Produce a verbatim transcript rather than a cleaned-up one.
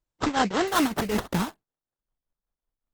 はどんな街ですか？